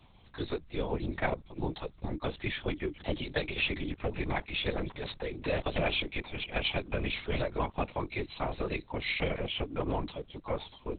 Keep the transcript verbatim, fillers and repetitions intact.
közötti, ahol inkább mondhatnánk azt is, hogy egyéb egészségügyi problémák is jelentkeztek, de az első két esetben is főleg a hatvankét százalékos esetben mondhatjuk azt, hogy